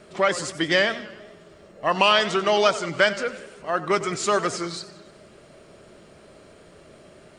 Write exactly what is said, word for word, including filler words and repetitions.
The crisis began. Our minds are no less inventive. Our goods and services